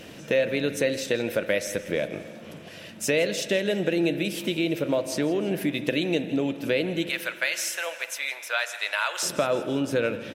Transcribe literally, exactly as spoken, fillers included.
der Velozellstellen verbessert werden. Zellstellen bringen wichtige Informationen für die dringend notwendige Verbesserung bzw. den Ausbau unserer